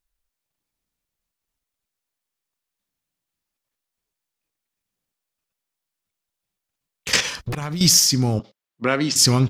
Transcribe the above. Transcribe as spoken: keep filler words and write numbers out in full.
Bravissimo, bravissimo.